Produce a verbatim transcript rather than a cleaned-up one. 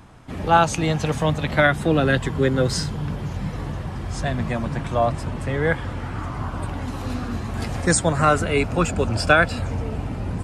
Lastly, into the front of the car, full electric windows. Same again with the cloth interior. This one has a push button start.